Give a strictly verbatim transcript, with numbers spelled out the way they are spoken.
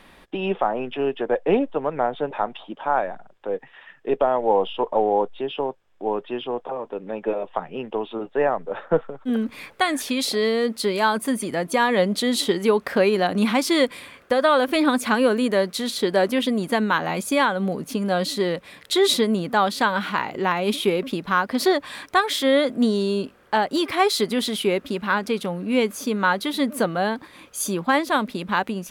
第一反应就是觉得，哎，怎么男生弹琵琶呀？对，一般我说我接受我接收到的那个反应都是这样的。嗯，但其实只要自己的家人支持就可以了。你还是得到了非常强有力的支持的，就是你在马来西亚的母亲呢是支持你到上海来学琵琶。可是当时你呃一开始就是学琵琶这种乐器吗？就是怎么喜欢上琵琶，并且